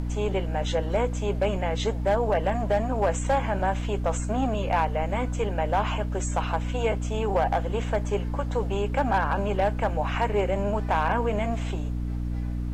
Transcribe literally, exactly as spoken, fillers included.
للمجلات بين جدة ولندن، وساهم في تصميم إعلانات الملاحق الصحفية وأغلفة الكتب، كما عمل كمحرر متعاون في